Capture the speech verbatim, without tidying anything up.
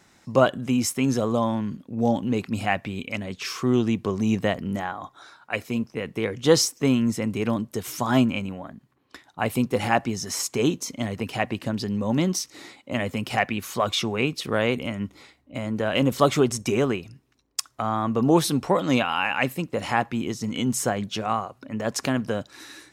But these things alone won't make me happy, and I truly believe that now. I think that they are just things and they don't define anyone. I think that happy is a state, and I think happy comes in moments, and I think happy fluctuates, right? And and uh, and it fluctuates daily. Um, but most importantly, I, I think that happy is an inside job, and that's kind of the